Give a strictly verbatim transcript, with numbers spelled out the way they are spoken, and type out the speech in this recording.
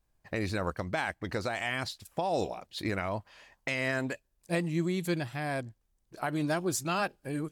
And he's never come back because I asked follow-ups, you know, and... And you even had, I mean, that was not,